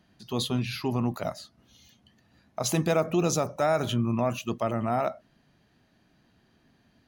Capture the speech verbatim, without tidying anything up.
situações de chuva no caso. As temperaturas à tarde no norte do Paraná